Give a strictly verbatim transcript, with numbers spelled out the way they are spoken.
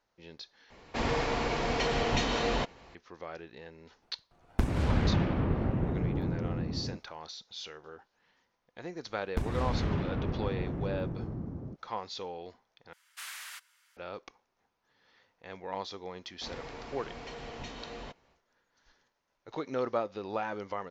agent provided in. We're going to be doing that on a CentOS server. I think that's about it. We're going to also uh, deploy a web console and set up, and we're also going to set up reporting. A quick note about the lab environment.